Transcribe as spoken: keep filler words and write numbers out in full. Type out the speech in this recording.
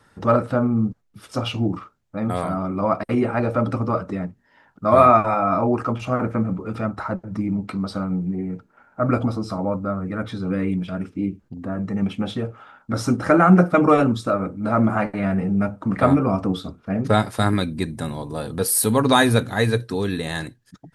اتولد فاهم في تسع شهور فاهم، اه. فاللي هو اي حاجه فاهم بتاخد وقت يعني. اللي هو اه. اول كام شهر فاهم هيبقى فاهم تحدي، ممكن مثلا قبلك مثلا صعوبات بقى، ما يجيلكش زباين مش عارف ايه بتاع، الدنيا مش ماشيه. بس انت خلي عندك فاهم رؤيه للمستقبل، ده اهم حاجه يعني، انك مكمل اه. وهتوصل فاهم. فا- فاهمك جدا والله، بس برضه عايزك عايزك تقول لي يعني